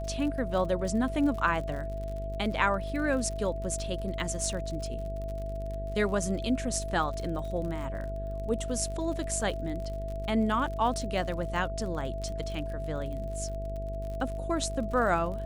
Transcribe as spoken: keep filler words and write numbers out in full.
Tankerville there was nothing of either, and our hero's guilt was taken as a certainty. There was an interest felt in the whole matter, which was full of excitement, and not altogether without delight to the Tankervillians. Of course the borough,